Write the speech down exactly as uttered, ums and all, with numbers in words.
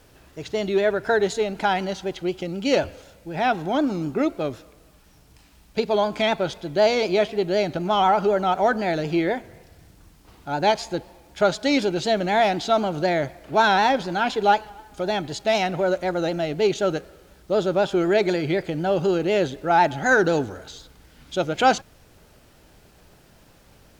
Extend to you every courtesy and kindness which we can give. We have one group of people on campus today, yesterday, today, and tomorrow who are not ordinarily here. Uh, that's the trustees of the seminary and some of their wives, and I should like for them to stand wherever they may be so that those of us who are regularly here can know who it is that rides herd over us. So if the trust